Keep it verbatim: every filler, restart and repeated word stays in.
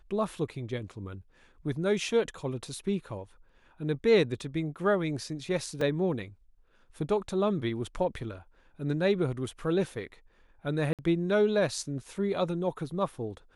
bluff-looking gentleman, with no shirt-collar to speak of, and a beard that had been growing since yesterday morning. For Doctor Lumbey was popular, and the neighbourhood was prolific, and there had been no less than three other knockers muffled